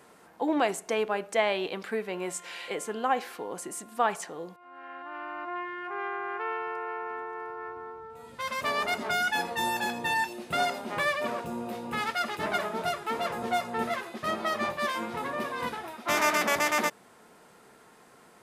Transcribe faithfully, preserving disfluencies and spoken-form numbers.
almost day by day improving is, it's a life force, it's vital.